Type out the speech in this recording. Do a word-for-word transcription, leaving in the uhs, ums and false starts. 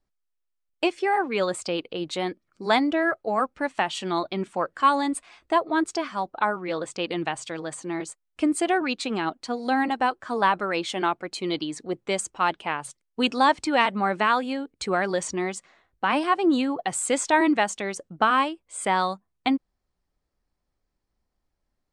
If you're a real estate agent, lender, or professional in Fort Collins that wants to help our real estate investor listeners, consider reaching out to learn about collaboration opportunities with this podcast. We'd love to add more value to our listeners by having you assist our investors buy, sell,